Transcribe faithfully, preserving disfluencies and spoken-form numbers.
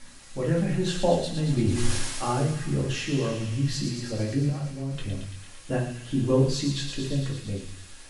Whatever his faults may be, I feel sure when he sees that I do not want him, that he will cease to think of me.